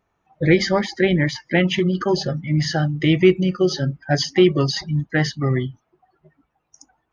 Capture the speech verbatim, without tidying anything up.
Racehorse trainers Frenchy Nicholson and his son David Nicholson had stables in Prestbury.